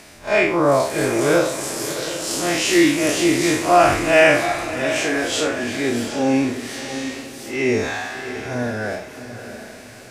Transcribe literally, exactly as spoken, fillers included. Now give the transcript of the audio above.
Hey, we're all good, Will. Make sure you got you a good potty now. Make sure that sucker's good and clean. Yeah. Alright.